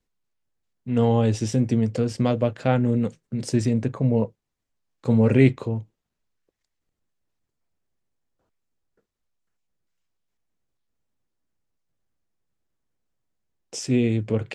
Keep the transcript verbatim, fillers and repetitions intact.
No, ese sentimiento es más bacano, no, se siente como, como rico. Sí, porque